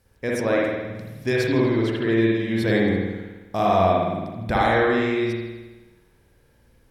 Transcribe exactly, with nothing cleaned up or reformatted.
It's like this movie was created using um, diaries